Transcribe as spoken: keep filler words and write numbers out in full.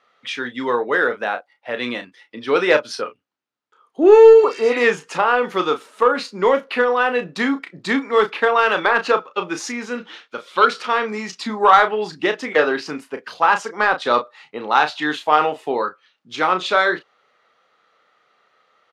Make sure you are aware of that heading in. Enjoy the episode. Woo! It is time for the first North Carolina Duke, Duke North Carolina matchup of the season. The first time these two rivals get together since the classic matchup in last year's Final Four. Jon Scheyer